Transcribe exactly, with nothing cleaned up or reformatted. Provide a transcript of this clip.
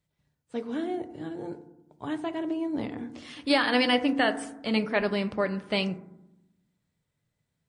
It's like, what? Why is that got to be in there? Yeah, and I mean, I think that's an incredibly important thing